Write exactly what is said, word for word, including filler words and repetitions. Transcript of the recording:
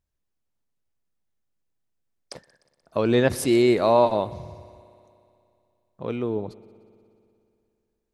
اقول لنفسي ايه؟ اه. اقول له